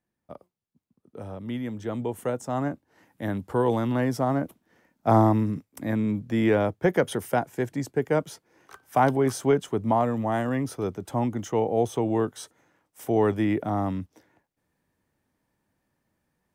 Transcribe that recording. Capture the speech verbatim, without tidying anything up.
uh, medium jumbo frets on it and pearl inlays on it. Um, and the uh, pickups are Fat fifties pickups, five-way switch with modern wiring so that the tone control also works for the um,